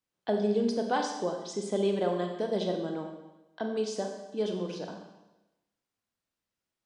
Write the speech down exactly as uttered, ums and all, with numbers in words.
El dilluns de Pasqua s'hi celebra un acte de germanor, amb missa i esmorzar.